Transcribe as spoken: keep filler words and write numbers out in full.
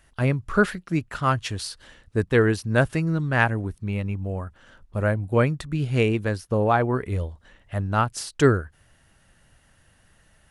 I am perfectly conscious that there is nothing the matter with me any more, but I am going to behave as though I were ill, and not stir.